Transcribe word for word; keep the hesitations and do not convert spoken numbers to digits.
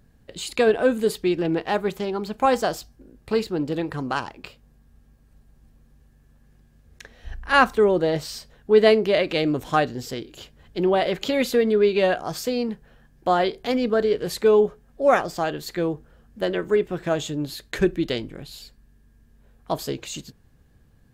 She's going over the speed limit, everything. I'm surprised that policeman didn't come back. After all this, we then get a game of hide and seek, in where if Kirisu and Yuiga are seen by anybody at the school or outside of school, then the repercussions could be dangerous. Obviously, because she's